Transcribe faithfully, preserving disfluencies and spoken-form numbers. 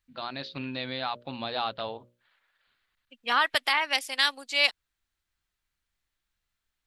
गाने सुनने में आपको मजा आता हो। यार पता है वैसे ना मुझे